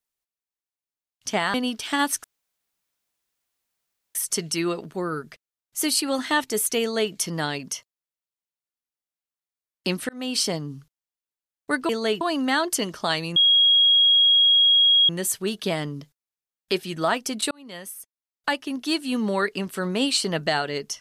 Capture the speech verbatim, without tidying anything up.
Ta- many tasks to do at work, so she will have to stay late tonight. Information. We're going, going mountain climbing this weekend. If you'd like to join us, I can give you more information about it.